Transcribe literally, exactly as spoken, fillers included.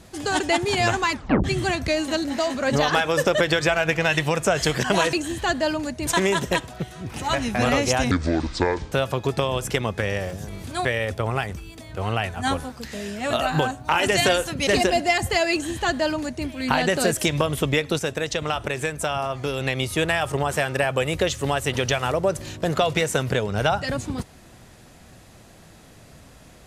Dor de mine, eu nu mai singură că eu sunt Dobrogea. Nu am mai văzut-o pe Georgiana de când a divorțat. Eu, că mai... A existat de-a lungul timpului. Mă rog, ea a făcut o schemă pe, pe, pe online. Pe online acolo. N-am făcut-o eu, dar... Bun, haideți să... Scheme de astea au existat de-a lungul timpului. Haideți să schimbăm subiectul, să trecem la prezența în emisiune a frumoasei Andreea Bănică și frumoasei Georgiana Roboț, pentru că au piesă împreună, da? Te rog frumos.